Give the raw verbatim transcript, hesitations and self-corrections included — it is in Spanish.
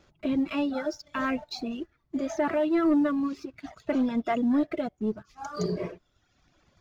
En ellos, Archie desarrolla una música experimental muy creativa.